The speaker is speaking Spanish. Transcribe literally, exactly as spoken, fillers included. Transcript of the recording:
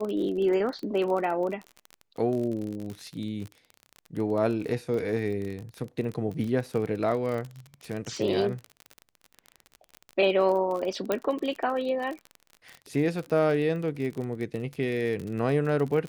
y videos de Bora Bora. Oh, sí. Yo igual, eso, eh, son, tienen como villas sobre el agua, se ven re Sí, genial. pero es súper complicado llegar. Sí, eso estaba viendo, que como que tenéis que, no hay un aeropuerto